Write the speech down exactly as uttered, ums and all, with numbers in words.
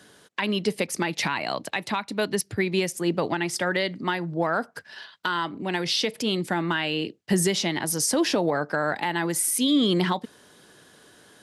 I need to fix my child. I've talked about this previously, but when I started my work, um, when I was shifting from my position as a social worker and I was seeing helping